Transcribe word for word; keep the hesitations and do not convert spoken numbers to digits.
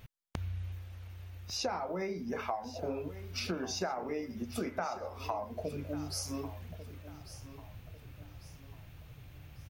夏威夷航空是夏威夷最大的航空公司。